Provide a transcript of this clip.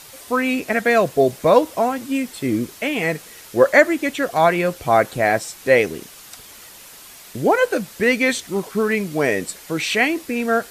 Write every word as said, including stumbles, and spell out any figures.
free and available both on YouTube and wherever you get your audio podcasts daily. One of the biggest recruiting wins for Shane Beamer